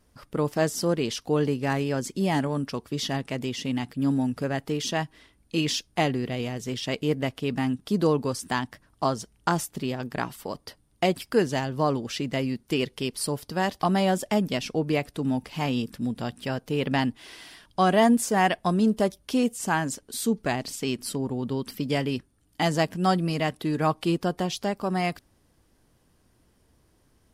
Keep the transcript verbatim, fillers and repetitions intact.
Professzor és kollégái az ilyen roncsok viselkedésének nyomon követése és előrejelzése érdekében kidolgozták az Astriagraphot, egy közel valós idejű térkép-szoftvert, amely az egyes objektumok helyét mutatja a térben. A rendszer a mintegy kétszáz szuper szétszóródót figyeli. Ezek nagyméretű rakétatestek, amelyek